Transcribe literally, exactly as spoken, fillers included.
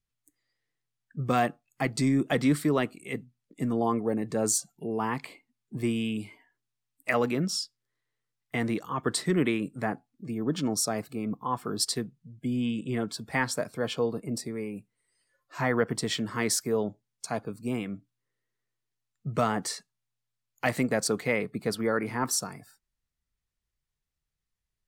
But I do I do feel like it in the long run it does lack the elegance and the opportunity that the original Scythe game offers to be, you know, to pass that threshold into a high repetition, high skill type of game. But I think that's okay because we already have Scythe.